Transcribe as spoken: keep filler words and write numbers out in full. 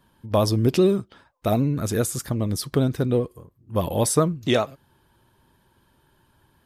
war so mittel. Dann, als erstes kam dann eine Super Nintendo, war awesome. Ja.